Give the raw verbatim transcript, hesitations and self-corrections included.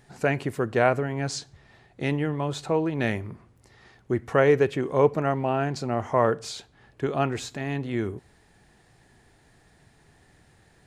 Thank you for gathering us in your most holy name. We pray that you open our minds and our hearts to understand you.